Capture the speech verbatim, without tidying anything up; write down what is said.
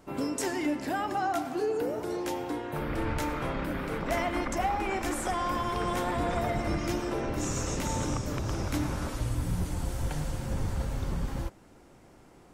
Until you come up blue, Betty Davis eyes.